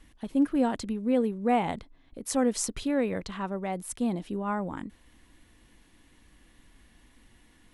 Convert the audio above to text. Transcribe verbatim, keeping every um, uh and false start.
I think we ought to be really red. It's sort of superior to have a red skin if you are one.